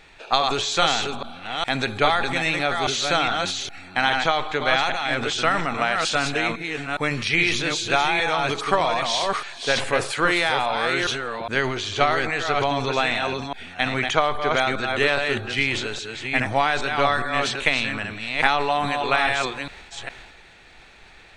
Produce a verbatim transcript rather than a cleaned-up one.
of the sun and the darkening of the sun. And I talked about in the sermon last Sunday when Jesus died on the cross that for three hours there was darkness upon the land. And we talked about the death of Jesus and why the darkness came and how long it lasted.